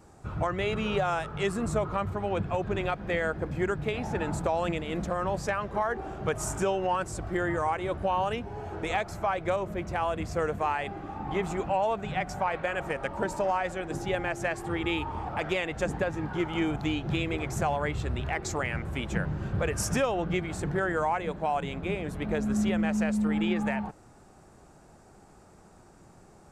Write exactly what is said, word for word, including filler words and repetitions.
or maybe uh, isn't so comfortable with opening up their computer case and installing an internal sound card, but still wants superior audio quality, the X F I Go Fatality Certified gives you all of the X F I benefit, the crystallizer, the C M S S three D. Again, it just doesn't give you the gaming acceleration, the X RAM feature, but it still will give you superior audio quality in games because the C M S S three D is that